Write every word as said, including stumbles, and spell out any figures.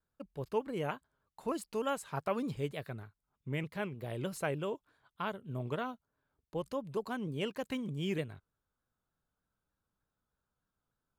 ᱯᱚᱛᱚᱵ ᱨᱮᱭᱟᱜ ᱠᱷᱚᱡ ᱛᱚᱞᱟᱥ ᱦᱟᱛᱟᱣᱤᱧ ᱦᱮᱡ ᱟᱠᱟᱱᱟ, ᱢᱮᱱᱠᱷᱟᱱ ᱜᱟᱭᱞᱳ ᱥᱟᱭᱞᱳ ᱟᱨ ᱱᱳᱝᱨᱟ ᱯᱚᱛᱚᱵ ᱫᱳᱠᱟᱱ ᱧᱮᱞ ᱠᱟᱛᱮᱧ ᱧᱤᱨ ᱮᱱᱟ ᱾